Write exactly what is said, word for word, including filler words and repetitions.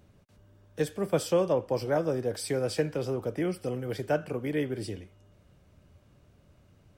És professor del postgrau de Direcció de Centres Educatius de la Universitat Rovira i Virgili.